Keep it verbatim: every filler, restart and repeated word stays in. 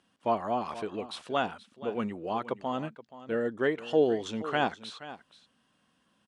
Far off it looks flat, but when you walk upon it, there are great holes and cracks.